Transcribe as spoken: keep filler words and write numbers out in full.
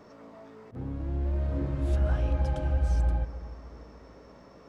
Flight test.